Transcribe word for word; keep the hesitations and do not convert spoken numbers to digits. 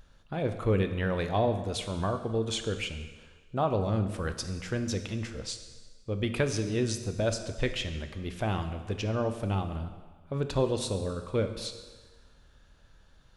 I have quoted nearly all of this remarkable description, not alone for its intrinsic interest, but because it is the best depiction that can be found of the general phenomena of a total solar eclipse.